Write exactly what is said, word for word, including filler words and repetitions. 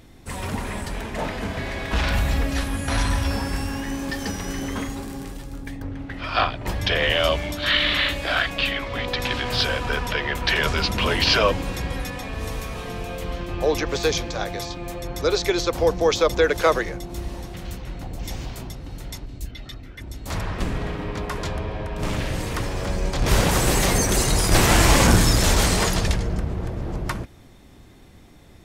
Hot damn. I can't wait to get inside that thing and tear this place up. Hold your position, Tygus. Let us get a support force up there to cover you.